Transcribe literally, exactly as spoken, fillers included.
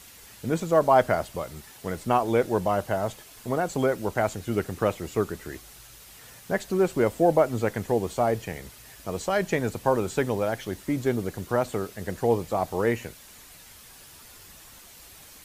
And this is our bypass button. When it's not lit, we're bypassed. And when that's lit, we're passing through the compressor circuitry. Next to this, we have four buttons that control the side chain. Now the side chain is the part of the signal that actually feeds into the compressor and controls its operation.